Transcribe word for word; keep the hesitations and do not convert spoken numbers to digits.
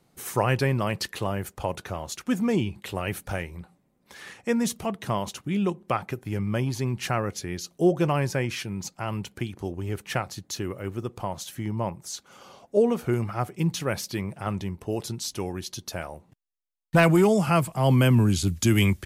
Friday Night Clive podcast with me, Clive Payne. In this podcast, we look back at the amazing charities, organisations and people we have chatted to over the past few months, all of whom have interesting and important stories to tell. Now, we all have our memories of doing